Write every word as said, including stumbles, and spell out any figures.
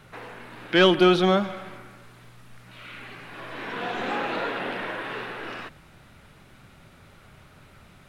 Bill Duursema.